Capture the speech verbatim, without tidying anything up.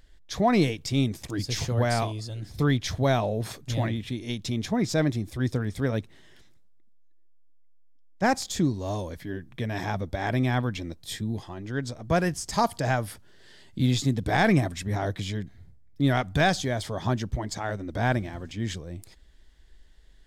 twenty eighteen, three twelve, three twelve, twenty eighteen, twenty seventeen, three thirty-three. Like, that's too low if you're going to have a batting average in the two hundreds. But it's tough to have, you just need the batting average to be higher because you're, you know, at best you ask for one hundred points higher than the batting average usually.